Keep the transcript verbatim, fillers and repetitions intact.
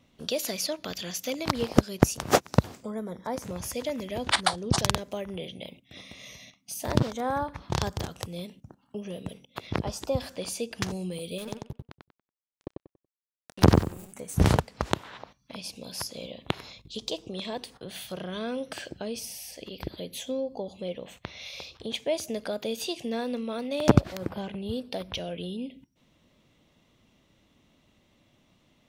Ես այսօր պատրաստել եմ եկեղեցի, ուրեմն այս մասերը նրա գնալու ճանապարհներն են, սա նրա հատակն է, ուրեմն այստեղ տեսեք մոմեր են, տեսեք այս մասերը, եկեք մի հատ ֆրանկ այս եկեղեցու կողմերով, ինչպես նկատեցիք նա նման է գառնի տաճարին,